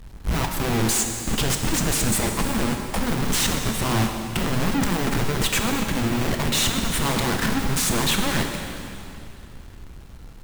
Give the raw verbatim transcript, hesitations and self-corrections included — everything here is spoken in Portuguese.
Platforms. Just businesses like Quora, Quora, Shopify. Get a one dollar per month trial period at shopify dot com slash work.